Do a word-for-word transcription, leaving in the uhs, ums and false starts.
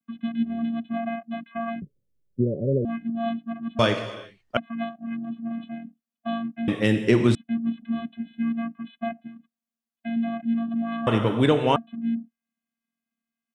You know, I don't know. Like, and it was, but we don't want